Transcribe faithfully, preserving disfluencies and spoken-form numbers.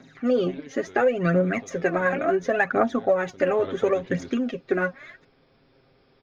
nii, sest Avinuru metsade vahel on sellega asukohast ja loodusoludest tingituna